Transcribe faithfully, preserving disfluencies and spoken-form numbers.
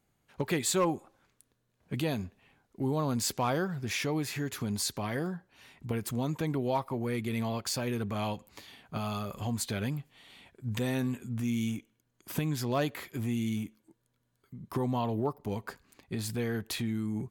Okay, so again, we want to inspire. The show is here to inspire, but it's one thing to walk away getting all excited about uh, homesteading. Then the things like the Grow Model Workbook is there to